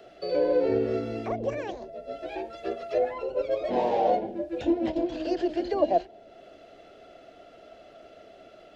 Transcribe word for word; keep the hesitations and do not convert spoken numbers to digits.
Even if you do have